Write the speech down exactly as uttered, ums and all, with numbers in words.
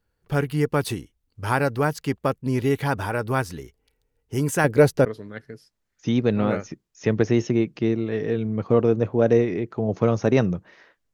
फर्किएपछि, भारद्वाजकी पत्नी रेखा भारद्वाजले हिंसाग्रस्त personajes. Sí, pero no, Ahora, si- siempre se dice que, que el, el mejor orden de jugar es, es como fueron saliendo.